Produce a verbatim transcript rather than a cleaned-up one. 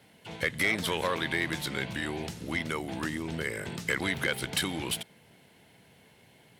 At Gainesville Harley-Davidson and Buell, we know real men, and we've got the tools to